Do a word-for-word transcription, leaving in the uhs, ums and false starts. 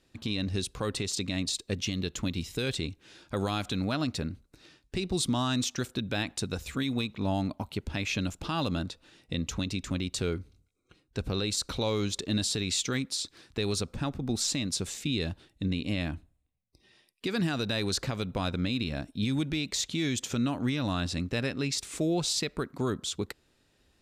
and his protest against Agenda twenty thirty arrived in Wellington, people's minds drifted back to the three-week-long occupation of Parliament in twenty twenty-two. The police closed inner-city streets. There was a palpable sense of fear in the air. Given how the day was covered by the media, you would be excused for not realising that at least four separate groups were